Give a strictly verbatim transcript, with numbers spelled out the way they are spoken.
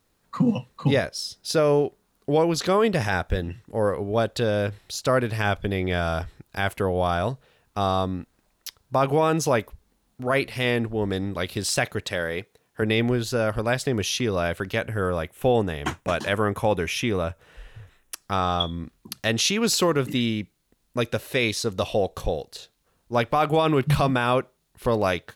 Cool, cool. Yes. So what was going to happen, or what uh, started happening uh, after a while, um, Bhagwan's like right-hand woman, like his secretary, her name was, uh, her last name was Sheila. I forget her like full name, but everyone called her Sheila. Um, and she was sort of the, like the face of the whole cult. Like Bhagwan would come out for like